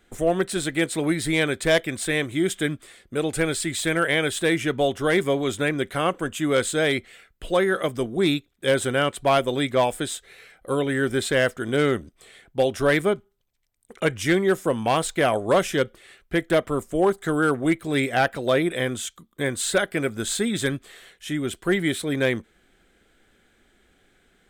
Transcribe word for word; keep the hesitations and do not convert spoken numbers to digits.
Performances against Louisiana Tech and Sam Houston. Middle Tennessee center Anastasia Boldreva was named the Conference U S A Player of the Week, as announced by the league office earlier this afternoon. Boldreva, a junior from Moscow, Russia, picked up her fourth career weekly accolade and, and second of the season. She was previously named